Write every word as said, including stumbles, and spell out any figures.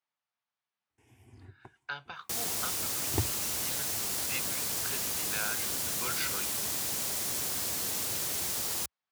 Un parcours un peu plus difficile débute près du village de Bolchoï.